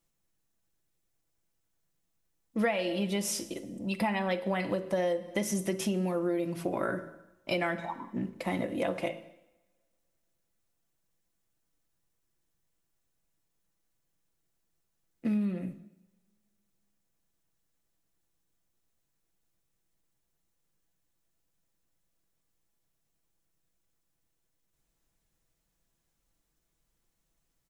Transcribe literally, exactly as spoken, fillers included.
Right. You just you kind of like went with the this is the team we're rooting for in our town kind of. Yeah, okay. Mm.